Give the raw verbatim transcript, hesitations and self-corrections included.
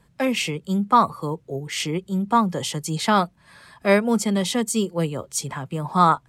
二十英镑和五十英镑的设计上，而目前的设计未有其他变化。